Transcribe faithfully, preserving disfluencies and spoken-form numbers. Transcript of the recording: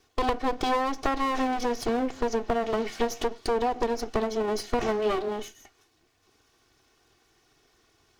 El objetivo de esta reorganización fue separar la infraestructura de las operaciones ferroviarias.